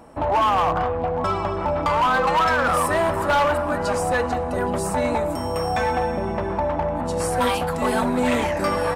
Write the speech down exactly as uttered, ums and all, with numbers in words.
Wow. My world. Sent flowers, but you said you didn't receive. But you said you didn't need them.